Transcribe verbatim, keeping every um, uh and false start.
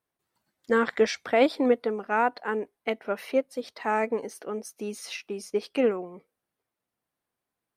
Nach Gesprächen mit dem Rat an etwa vierzig Tagen ist uns dies schließlich gelungen.